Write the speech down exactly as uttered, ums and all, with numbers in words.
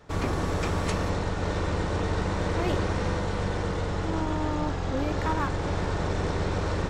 はい。もう上から